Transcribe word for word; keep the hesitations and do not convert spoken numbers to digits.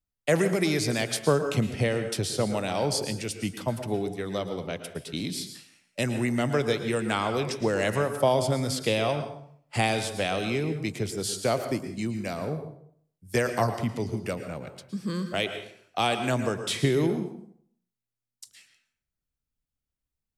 everybody is an expert compared to someone else, and just be comfortable with your level of expertise. And remember that your knowledge, wherever it falls on the scale, has value, because the stuff that you know, there are people who don't know it, mm-hmm. right? Uh, number two,